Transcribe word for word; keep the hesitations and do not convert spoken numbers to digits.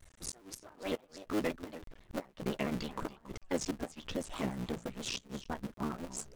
Gregory rapidly earned him as he brushed his hand over his shoe-button arms.